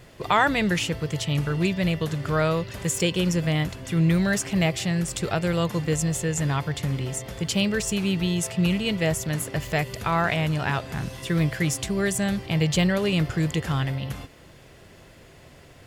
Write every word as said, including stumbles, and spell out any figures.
Our membership with the Chamber, we've been able to grow the State Games event through numerous connections to other local businesses and opportunities. The Chamber C V B's community investments affect our annual outcome through increased tourism and a generally improved economy.